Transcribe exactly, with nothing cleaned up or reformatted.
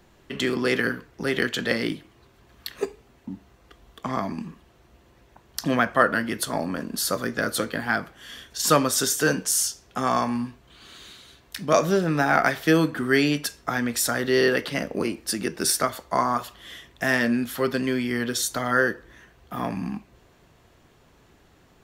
do later later today, um, when my partner gets home and stuff like that, so I can have some assistance. Um, but other than that, I feel great. I'm excited. I can't wait to get this stuff off and for the new year to start. Um,